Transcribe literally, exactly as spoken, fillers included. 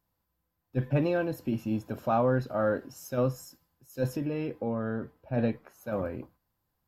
Depending on the species, the flowers are sessile or pedicellate.